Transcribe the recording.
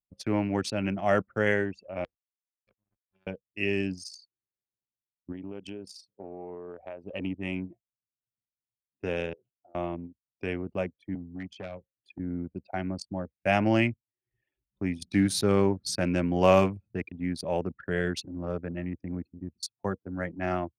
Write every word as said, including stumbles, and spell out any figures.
to him. We're sending our prayers, uh, that is religious or has anything that, um, they would like to reach out to the Timeless More family, please do so. Send them love. They could use all the prayers and love and anything we can do to support them right now.